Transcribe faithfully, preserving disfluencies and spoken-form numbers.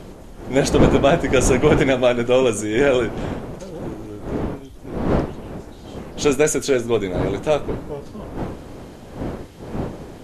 Nešto matematika sa godinama ne dolazi, je li? šezdeset šest godina, je li tako?